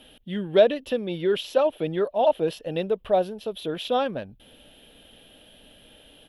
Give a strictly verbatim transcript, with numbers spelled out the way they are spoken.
You read it to me yourself in your office and in the presence of Sir Simon.